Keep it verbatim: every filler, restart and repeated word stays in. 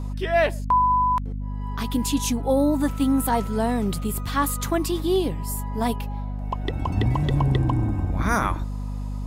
Kiss! I can teach you all the things I've learned these past twenty years, like... Wow.